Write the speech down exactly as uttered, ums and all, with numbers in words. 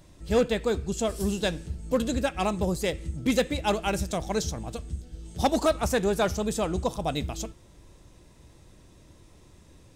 শেহতীয়াকৈ গোচৰ ৰুজু যেন প্ৰতিযোগিতা আৰম্ভ হৈছে বিজেপি আৰু আৰ এছ এছৰ সদস্যৰ মাজত সন্মুখত আছে দুহেজাৰ চৌবিছৰ লোকসভা নিৰ্বাচন